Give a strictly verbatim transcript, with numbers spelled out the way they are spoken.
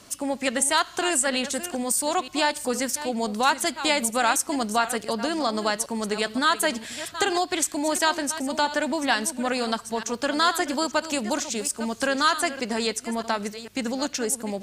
п'ятдесят три, Заліщицькому сорок п'ять, Козівському двадцять п'ять, Збаразькому двадцять один, Лановецькому дев'ятнадцять, Тернопільському, Осятинському та Теребовлянському районах по чотирнадцять випадків, Борщівському тринадцять, Підгаєцькому та Підволочиському